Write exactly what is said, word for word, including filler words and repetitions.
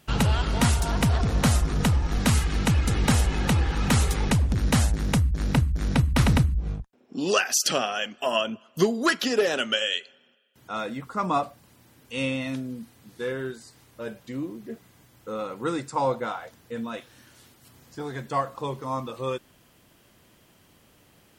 Last time on The Wicked Anime. Uh, you come up, and there's a dude, a really tall guy, in like, see like a dark cloak on the hood.